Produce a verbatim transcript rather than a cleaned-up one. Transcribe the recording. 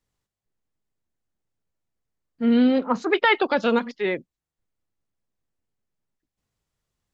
うーん、遊びたいとかじゃなくて、